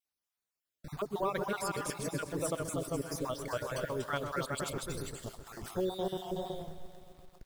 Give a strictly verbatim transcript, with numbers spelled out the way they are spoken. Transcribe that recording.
But in a lot of cases, you end up with something like Charlie Brown Christmas, full